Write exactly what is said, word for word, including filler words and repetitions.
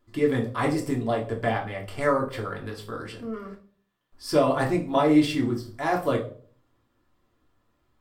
given. I just didn't like the Batman character in this version. Mm. So I think my issue with Affleck